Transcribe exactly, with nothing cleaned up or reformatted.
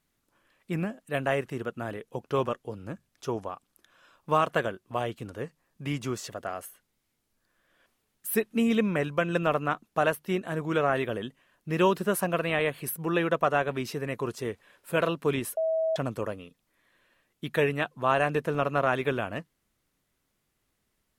ഇന്ന് രണ്ടായിരത്തി ഇരുപത്തിനാല് ഒക്ടോബർ ഒന്ന് ചൊവ്വ. വാർത്തകൾ വായിക്കുന്നത് ദിജു ശിവദാസ്. സിഡ്നിയിലും മെൽബണിലും നടന്ന പലസ്തീൻ അനുകൂല റാലികളിൽ നിരോധിത സംഘടനയായ ഹിസ്ബുള്ളയുടെ പതാക വീശിയതിനെക്കുറിച്ച് ഫെഡറൽ പോലീസ് അന്വേഷണം തുടങ്ങി. ഇക്കഴിഞ്ഞ വാരാന്ത്യത്തിൽ നടന്ന റാലികളിലാണ്